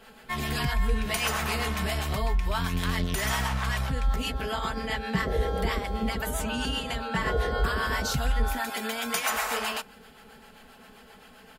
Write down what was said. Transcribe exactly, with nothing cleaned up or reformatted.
People on the map that never seen a map. I showed them something they never seen.